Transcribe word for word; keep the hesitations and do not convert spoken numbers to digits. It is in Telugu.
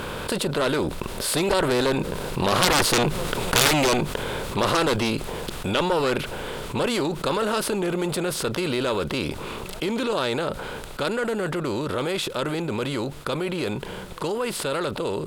చిత్రాలు సింగారవేలన్, మహారాసన్, కళింగన్, మహానది, నమ్మవర్ మరియు కమల్ హాసన్ నిర్మించిన సతీ లీలావతి. ఇందులో ఆయన కన్నడ నటుడు రమేష్ అరవింద్ మరియు కమెడియన్ కోవై సరళతో